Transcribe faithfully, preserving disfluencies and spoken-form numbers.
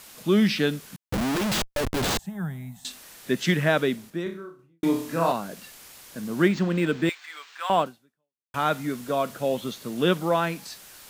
conclusion of this series that you'd have a bigger view of God. And the reason we need a big view of God is because the high view of God calls us to live right,